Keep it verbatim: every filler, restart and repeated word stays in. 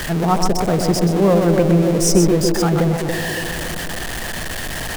And lots of places in the world are beginning to see this kind of